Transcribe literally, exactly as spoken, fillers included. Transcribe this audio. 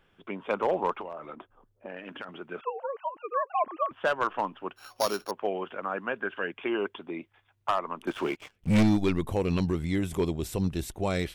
is being sent over to Ireland uh, in terms of this. Several fronts with what is proposed, and I made this very clear to the Parliament this week. You will recall a number of years ago there was some disquiet